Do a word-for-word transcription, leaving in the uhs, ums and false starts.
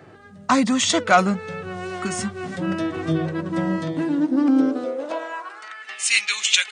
Haydi hoşça kalın kızım. Sen de hoşça kal.